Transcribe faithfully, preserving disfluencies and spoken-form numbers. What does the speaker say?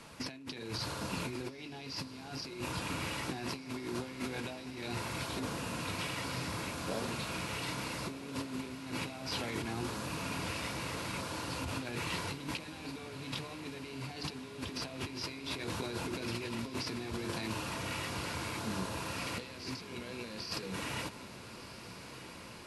centers. He's a very nice sannyasi, and I think it would be a very good idea. He is giving a class right now. But he cannot go, he told me that he has to go to Southeast Asia first because he has books and everything. Mm-hmm. Yes, it's very nice too.